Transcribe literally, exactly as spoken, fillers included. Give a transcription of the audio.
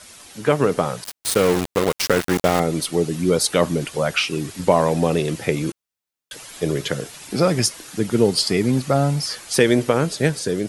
government bonds. So what treasury bonds where the U S government will actually borrow money and pay you in return. Is that like a, the good old savings bonds? Savings bonds, yeah, savings